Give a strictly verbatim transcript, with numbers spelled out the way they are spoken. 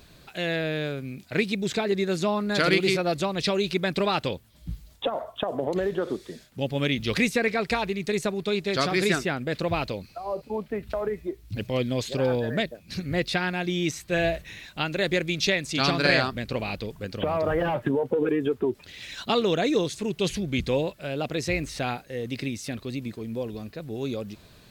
eh, Ricky Buscaglia di DAZN, giornalista DAZN. Ciao Ricky, ben trovato. Ciao, ciao, buon pomeriggio a tutti. Buon pomeriggio. Cristian Recalcati di interista punto it. Ciao, ciao Cristian, ben trovato. Ciao a tutti, ciao Ricky. E poi il nostro match, match analyst Andrea Piervincenzi. Ciao, ciao Andrea. Andrea, ben trovato, ben trovato. Ciao ragazzi, buon pomeriggio a tutti. Allora, io sfrutto subito eh, la presenza eh, di Cristian, così vi coinvolgo anche a voi oggi.